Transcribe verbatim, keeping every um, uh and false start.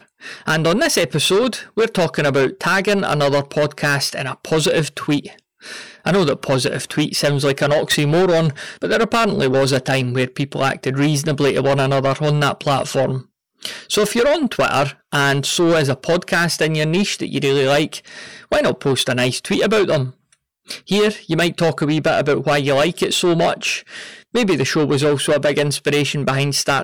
And on this episode, we're talking about tagging another podcast in a positive tweet. I know that positive tweet sounds like an oxymoron, but there apparently was a time where people acted reasonably to one another on that platform. So if you're on Twitter, and so is a podcast in your niche that you really like, why not post a nice tweet about them? Here, you might talk a wee bit about why you like it so much. Maybe the show was also a big inspiration behind starting